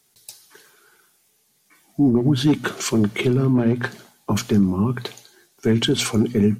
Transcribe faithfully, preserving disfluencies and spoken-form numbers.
Musik von Killer Mike auf dem Markt, welches von L